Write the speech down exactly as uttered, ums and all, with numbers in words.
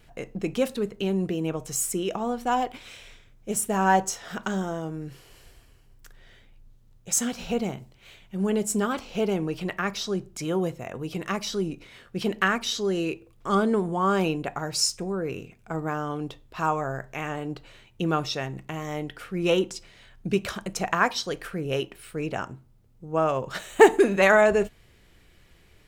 The gift within being able to see all of that is that um, it's not hidden. And when it's not hidden, we can actually deal with it. We can actually, we can actually unwind our story around power and emotion and create, beca- to actually create freedom. Whoa, there are the